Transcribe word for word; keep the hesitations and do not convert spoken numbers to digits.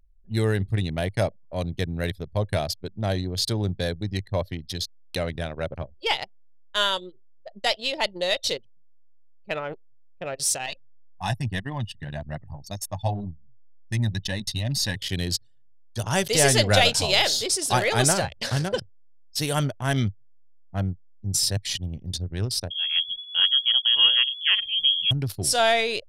you were in putting your makeup on, getting ready for the podcast, but no, you were still in bed with your coffee, just going down a rabbit hole. Yeah. Um, that you had nurtured. Can I, can I just say? I think everyone should go down rabbit holes. That's the whole thing of the J T M section is dive this down your rabbit J T M. Holes. This is the I, real I know, estate. I know. See, I'm, I'm, I'm inceptioning it into the real estate. Wonderful. So